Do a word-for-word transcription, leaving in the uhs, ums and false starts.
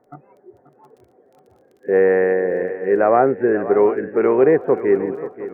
eh, el avance del pro, el progreso que